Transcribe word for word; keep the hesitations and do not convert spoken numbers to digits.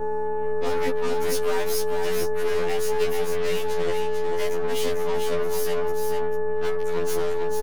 One report describes the crew as if of age with mission functions and consoles.